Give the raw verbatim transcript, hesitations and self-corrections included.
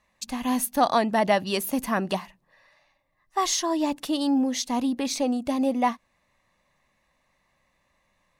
بیشتر است تا آن بدوی ستمگر. و شاید که این مشتری به شنیدن لحن